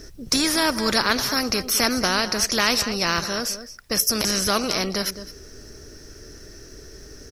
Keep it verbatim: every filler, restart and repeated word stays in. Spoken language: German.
Dieser wurde Anfang Dezember des gleichen Jahres bis zum Saisonende